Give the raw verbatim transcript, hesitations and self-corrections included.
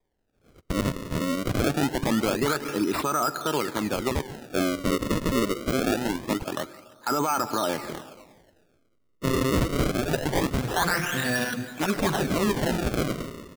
انت كان بيعجبك الاثاره اكثر ولا كان بيعجبك المسلسل اكثر؟ انا بعرف رايك. انا ممكن تقول